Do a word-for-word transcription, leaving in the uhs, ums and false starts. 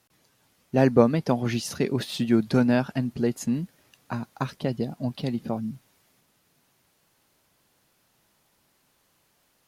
L'album est enregistré aux studios Donner and Blitzen à Arcadia en Californie.